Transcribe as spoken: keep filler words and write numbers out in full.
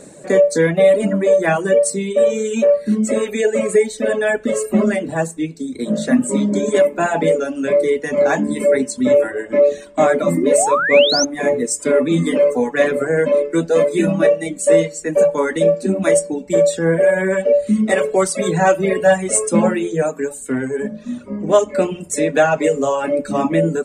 Captured in reality, civilization are peaceful and has beauty. Ancient city of Babylon located at Euphrates River, heart of Mesopotamia, history and forever, root of human existence according to my school teacher. And of course we have here the historiographer. Welcome to Babylon, come and look.